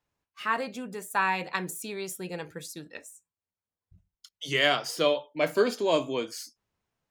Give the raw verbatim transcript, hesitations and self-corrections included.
how did you decide I'm seriously going to pursue this? Yeah. So my first love was